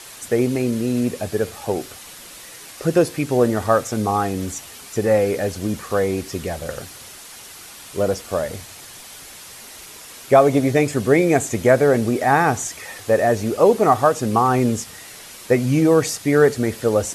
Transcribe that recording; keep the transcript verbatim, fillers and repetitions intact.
So they may need a bit of hope. Put those people in your hearts and minds today as we pray together. Let us pray. God, we give you thanks for bringing us together, and we ask that as you open our hearts and minds, that your Spirit may fill us